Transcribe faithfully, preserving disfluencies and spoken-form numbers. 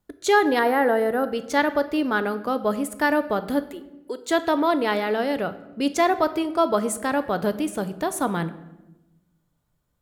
ଉଚ୍ଚ ନ୍ୟାୟାଳୟର ବିଚାରପତିମାନଙ୍କ ବହିଷ୍କାର ପଦ୍ଧତି ଉଚ୍ଚତମ ନ୍ୟାୟାଳୟର ବିଚାରପତିଙ୍କ ବହିଷ୍କାର ପଦ୍ଧତି ସହିତ ସମାନ ।